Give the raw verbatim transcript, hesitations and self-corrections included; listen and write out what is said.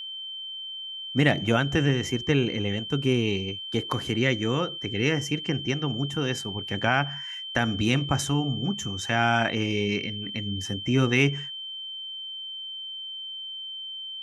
Mira, yo antes de decirte el, el evento que, que escogería yo, te quería decir que entiendo mucho de eso, porque acá también pasó mucho, o sea, eh, en, en el sentido de